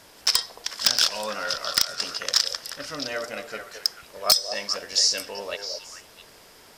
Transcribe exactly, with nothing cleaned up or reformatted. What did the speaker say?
And that's all in our, our cooking kit. And from there we're going to cook a lot of things that are just simple, like